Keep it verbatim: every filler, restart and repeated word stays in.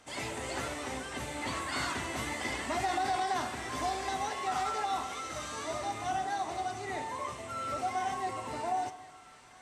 まだまだまだこんなもんじゃないだろう。ここ体をほどばじる。この体で